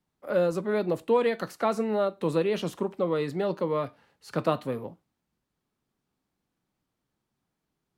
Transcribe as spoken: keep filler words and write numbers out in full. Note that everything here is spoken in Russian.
э, заповедано в Торе, как сказано, то зарежь из крупного и из мелкого скота твоего.